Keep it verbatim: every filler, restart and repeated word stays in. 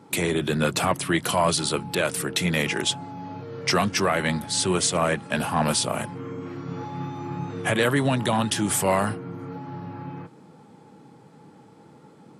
in the top three causes of death for teenagers: drunk driving, suicide, and homicide. Had everyone gone too far?